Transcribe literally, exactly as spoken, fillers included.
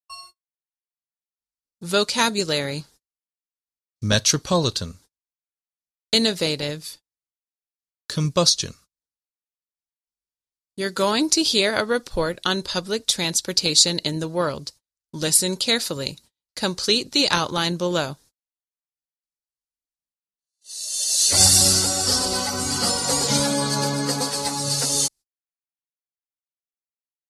Vocabulary: metropolitan, innovative, combustion. You're going to hear a report on public transportation in the world. Listen carefully. Complete the outline below.